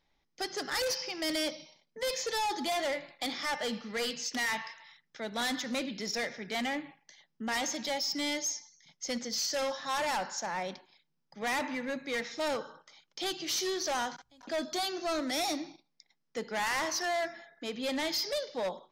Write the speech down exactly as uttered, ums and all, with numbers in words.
Put some ice cream in it, mix it all together, and have a great snack for lunch or maybe dessert for dinner. My suggestion is, since it's so hot outside, grab your root beer float, take your shoes off, and go dangle them in the grass or maybe a nice swimming pool.